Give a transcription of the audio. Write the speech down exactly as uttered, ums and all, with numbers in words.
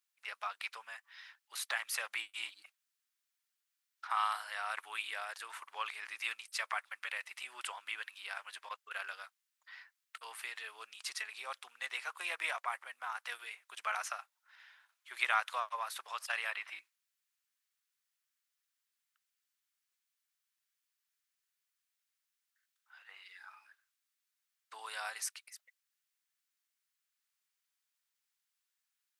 या बाकी तो मैं उस टाइम से अभी हाँ यार वही यार जो फुटबॉल खेलती थी वो नीचे अपार्टमेंट में रहती थी, वो जॉम्बी बन गई यार, मुझे बहुत बुरा लगा। तो फिर वो नीचे चली गई। और तुमने देखा कोई अभी अपार्टमेंट में आते हुए कुछ बड़ा सा? क्योंकि रात को आवाज़ तो बहुत सारी आ रही थी। अरे यार, तो यार इसकी इसमें